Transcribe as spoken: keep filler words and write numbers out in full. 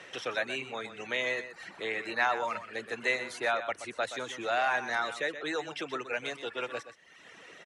Los organismos, Indumet, eh, DINAGUA, bueno, la Intendencia, participación ciudadana, o sea, ha habido mucho involucramiento de todo lo que